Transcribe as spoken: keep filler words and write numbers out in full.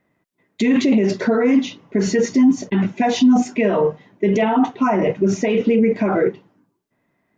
Due to his courage, persistence, and professional skill, the downed pilot was safely recovered.